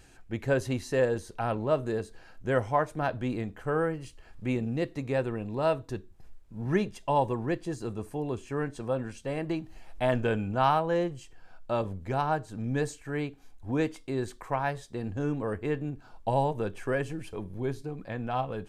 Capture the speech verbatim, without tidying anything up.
because he says, I love this, their hearts might be encouraged, being knit together in love to reach all the riches of the full assurance of understanding and the knowledge of God's mystery, which is Christ, in whom are hidden all the treasures of wisdom and knowledge.